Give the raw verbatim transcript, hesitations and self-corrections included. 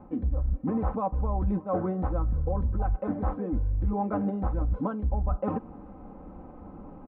Mini Papa, Lisa Winja, all black everything, Ilwanga Ninja, money over everything.